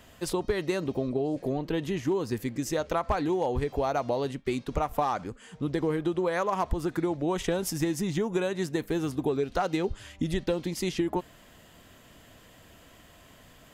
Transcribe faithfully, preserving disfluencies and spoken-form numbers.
Começou perdendo com um gol contra de Joseph, que se atrapalhou ao recuar a bola de peito para Fábio. No decorrer do duelo, a Raposa criou boas chances e exigiu grandes defesas do goleiro Tadeu, e de tanto insistir com